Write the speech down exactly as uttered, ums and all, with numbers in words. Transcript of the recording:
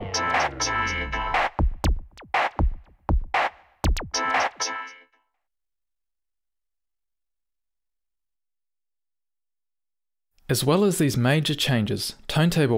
As well as these major changes, Tonetable